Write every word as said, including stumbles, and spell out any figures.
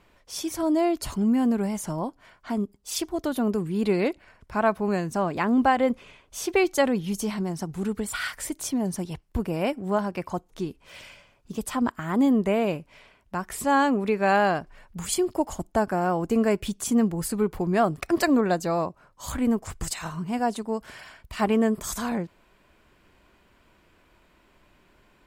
시선을 정면으로 해서 한 십오 도 정도 위를 바라보면서 양발은 십일자로 유지하면서 무릎을 싹 스치면서 예쁘게 우아하게 걷기. 이게 참 아는데 막상 우리가 무심코 걷다가 어딘가에 비치는 모습을 보면 깜짝 놀라죠. 허리는 구부정해가지고 다리는 터덜.